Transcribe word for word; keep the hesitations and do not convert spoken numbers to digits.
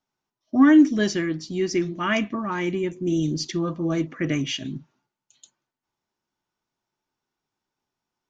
Horned lizards use a wide variety of means to avoid predation.